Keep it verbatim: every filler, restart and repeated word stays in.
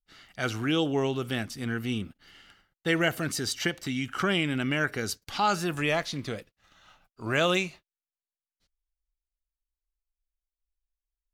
as real-world events intervene. They reference his trip to Ukraine and America's positive reaction to it. Really?